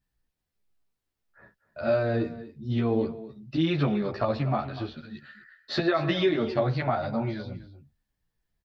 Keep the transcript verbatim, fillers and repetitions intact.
呃，有第一种有条形码的是什么？世界上第一个有条形码的东西是什么？